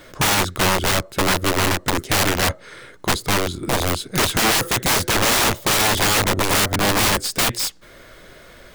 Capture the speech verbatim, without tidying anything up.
praise goes out to everyone up in Canada, because those, as, as horrific as the wildfires are that we have in the United States,